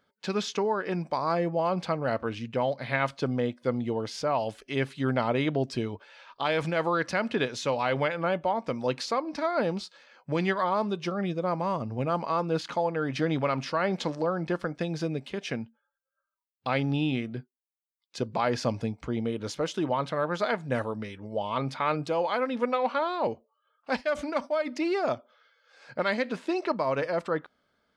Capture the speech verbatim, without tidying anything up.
to the store and buy wonton wrappers. You don't have to make them yourself if you're not able to. I have never attempted it, so I went and I bought them. Like sometimes when you're on the journey that I'm on, when I'm on this culinary journey, when I'm trying to learn different things in the kitchen, I need to buy something pre-made, especially wonton wrappers. I've never made wonton dough. I don't even know how. I have no idea. And I had to think about it after I